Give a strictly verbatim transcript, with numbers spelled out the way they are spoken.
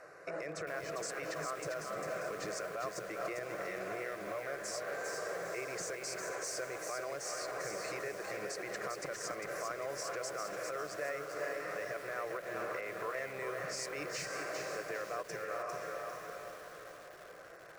The International Speech Contest, which is about to begin in mere moments. eighty-six semifinalists competed in the speech contest semifinals just on Thursday. They have now written a brand new speech that they're about to